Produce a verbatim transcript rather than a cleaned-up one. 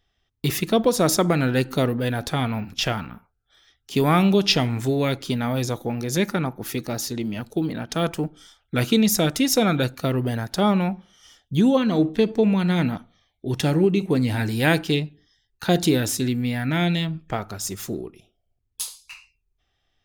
Ifikapo saa saba na dakika arobaini na tano mchana, kiwango cha mvua kinaweza kuongezeka na kufika asilimia kumi na tatu, lakini saa tisa na dakika arobaini na tano jua na upepo mwanana utarudi kwenye hali yake kati ya asilimia nane mpaka sifuri.